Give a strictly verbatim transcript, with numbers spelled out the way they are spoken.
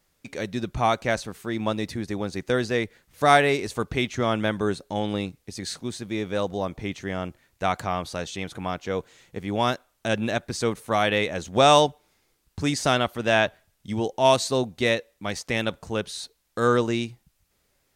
I do the podcast for free Monday, Tuesday, Wednesday, Thursday. Friday is for Patreon members only. It's exclusively available on patreon.com slash James Camacho. If you want an episode Friday as well, please sign up for that. You will also get my stand-up clips early